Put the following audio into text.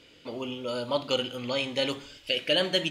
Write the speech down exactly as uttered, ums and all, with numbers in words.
والمتجر الاونلاين ده له، فالكلام ده